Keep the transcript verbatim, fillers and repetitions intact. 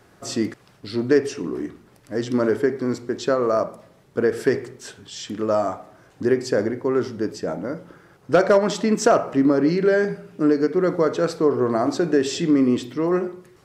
județului. Aici mă refer în special la prefect și la Direcția Agricolă Județeană, dacă au înștiințat primăriile în legătură cu această ordonanță, deși ministrul